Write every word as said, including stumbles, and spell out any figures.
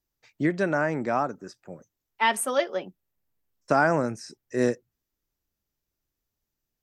You're denying God at this point. Absolutely. Silence, it